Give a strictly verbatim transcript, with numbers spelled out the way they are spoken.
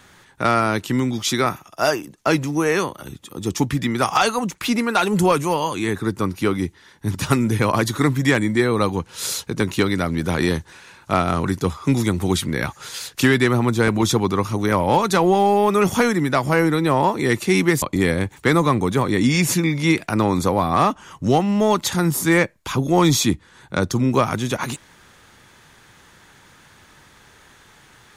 아, 김윤국 씨가, 아이, 아이, 누구예요? 아, 저, 저, 조 피디입니다. 아이, 그럼 피디면 나 좀 도와줘. 예, 그랬던 기억이 나는데요. 아, 저 그런 피디 아닌데요. 라고 했던 기억이 납니다. 예. 아, 우리 또 흥국영 보고 싶네요. 기회 되면 한번 저희 모셔보도록 하고요. 자, 오늘 화요일입니다. 화요일은요, 예, 케이비에스, 예, 배너 광고죠. 예, 이슬기 아나운서와 원모 찬스의 박원 씨, 두 분과 아주 아기,